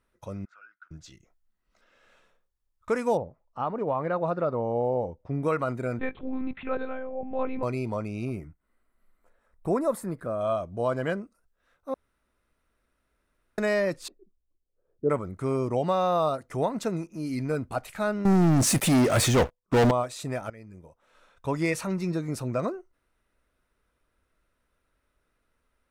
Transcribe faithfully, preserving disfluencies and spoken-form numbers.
건설 금지. 그리고 아무리 왕이라고 하더라도 궁궐 만드는데 돈이 필요하잖아요. 머니 머니 머니. 돈이 없으니까 뭐 하냐면 어, 여러분 그 로마 교황청이 있는 바티칸 시티 아시죠? 로마 시내 안에 있는 거. 거기에 상징적인 성당은